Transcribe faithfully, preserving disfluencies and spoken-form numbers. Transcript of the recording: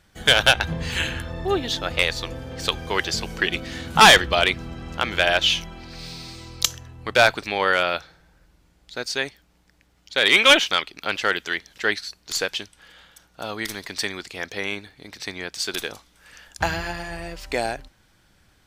Oh, you're so handsome. So gorgeous, so pretty. Hi, everybody. I'm Vash. We're back with more, uh... What's that say? Is that English? No, I'm kidding. Uncharted three. Drake's Deception. Uh, we're gonna continue with the campaign and continue at the Citadel. I've got